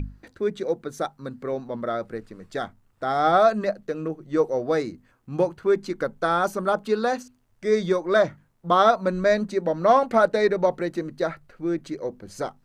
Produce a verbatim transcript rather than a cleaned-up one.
ធ្វើជាឧបសគ្គមិនព្រមបម្រើព្រះជាម្ចាស់តើអ្នកទាំងនោះយកអ្វីមកធ្វើជាកត្តាសម្រាប់ជាលេសគេយកលេសបើមិនមែនជាបំណងផាតីរបស់ព្រះជាម្ចាស់ធ្វើជាឧបសគ្គ